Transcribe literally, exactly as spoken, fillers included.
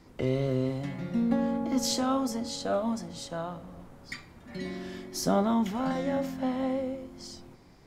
It, it shows, it shows, it shows. It's all over your face.